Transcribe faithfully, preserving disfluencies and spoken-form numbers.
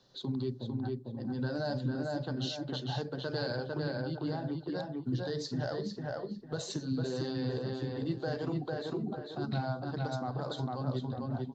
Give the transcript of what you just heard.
مقسوم جدا مقسوم جدا لان انا في المزيكا مش مش بحب اتابع كل جديد يعني كده، مش دايس فيها قوي فيها قوي. بس ال- في الجديد بقى غير ام كلثوم انا بحب اسمع بقى سلطان جدا.